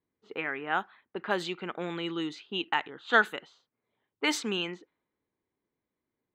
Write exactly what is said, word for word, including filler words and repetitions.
area because you can only lose heat at your surface. This means